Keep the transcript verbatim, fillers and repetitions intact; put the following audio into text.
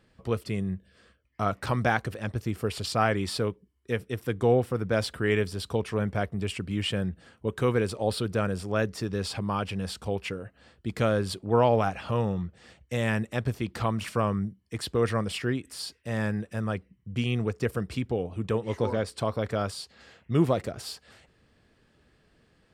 uplifting uh, comeback of empathy for society. So if, if the goal for the best creatives is cultural impact and distribution, what COVID has also done is led to this homogenous culture because we're all at home, and empathy comes from exposure on the streets and, and like being with different people who don't look sure. like us, talk like us, move like us.